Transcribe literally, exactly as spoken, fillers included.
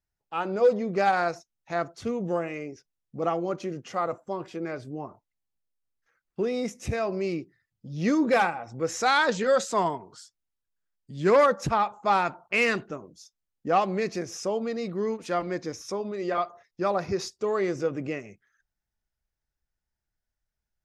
I know you guys have two brains, but I want you to try to function as one. Please tell me, you guys, besides your songs, your top five anthems. Y'all mentioned so many groups. Y'all mentioned so many. Y'all, y'all are historians of the game.